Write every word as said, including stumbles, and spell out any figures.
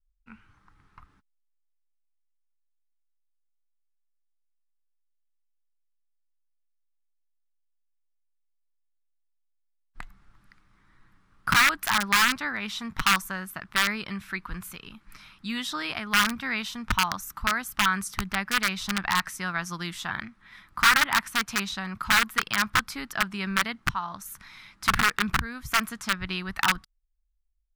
Codes are long-duration pulses that vary in frequency. Usually, a long-duration pulse corresponds to a degradation of axial resolution. Coded excitation codes the amplitudes of the emitted pulse to improve sensitivity without